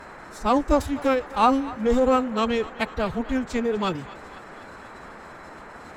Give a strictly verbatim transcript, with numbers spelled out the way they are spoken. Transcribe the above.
South আফ্রিকায় আল মেহরান নামের একটা হোটেল চেনের মালিক।